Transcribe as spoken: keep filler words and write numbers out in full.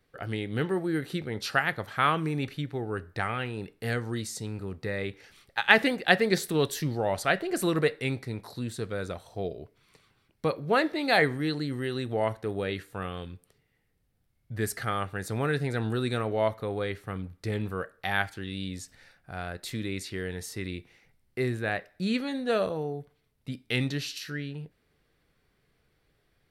I mean, remember we were keeping track of how many people were dying every single day. I think I think it's still too raw. So I think it's a little bit inconclusive as a whole. But one thing I really, really walked away from this conference, and one of the things I'm really going to walk away from Denver after these uh, two days here in the city, is that even though the industry